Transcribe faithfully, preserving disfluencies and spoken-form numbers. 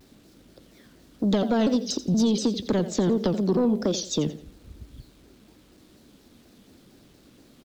Добавить десять процентов громкости.